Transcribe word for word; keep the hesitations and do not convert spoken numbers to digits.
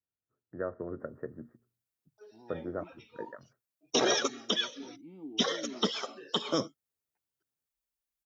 比较说是展现自己，本质上不是这样子。因为我是